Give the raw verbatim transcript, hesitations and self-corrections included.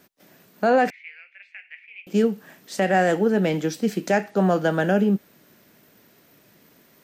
L'elecció del traçat definitiu serà degudament justificat com el de menor impacte.